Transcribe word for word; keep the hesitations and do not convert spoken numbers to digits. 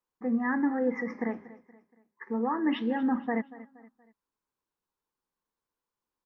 Дем'янової сестри. Словами ж є в них перекладено